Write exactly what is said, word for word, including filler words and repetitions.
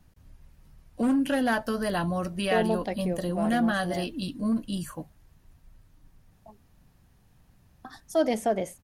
Un relato del amor diario entre una madre y un hijo. そうですそうです。